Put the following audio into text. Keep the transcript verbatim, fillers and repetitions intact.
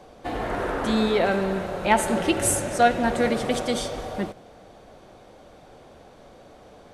Die ähm, ersten Kicks sollten natürlich richtig mit